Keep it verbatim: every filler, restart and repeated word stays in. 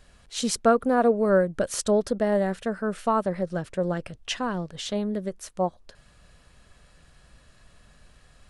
She spoke not a word, but stole to bed after her father had left her like a child ashamed of its fault.